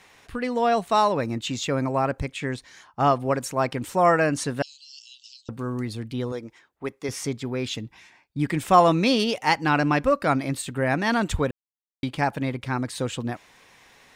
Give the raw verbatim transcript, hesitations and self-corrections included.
pretty loyal following, and she's showing a lot of pictures of what it's like in Florida and Savannah. The breweries are dealing with this situation. You can follow me at Not In My Book on Instagram and on Twitter, Caffeinated Comics social network.